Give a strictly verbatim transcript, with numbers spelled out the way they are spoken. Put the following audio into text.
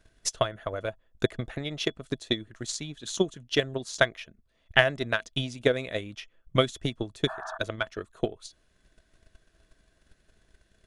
This time, however, the companionship of the two had received a sort of general sanction, and in that easy-going age, most people took it as a matter of course.